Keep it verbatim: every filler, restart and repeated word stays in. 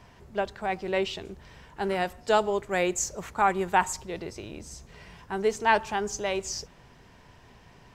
blood coagulation, and they have doubled rates of cardiovascular disease. And this now translates